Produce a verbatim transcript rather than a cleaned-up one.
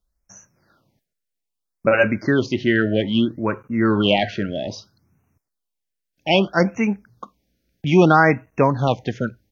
But I'd be curious to hear what you what your reaction was. And I think you and I don't have different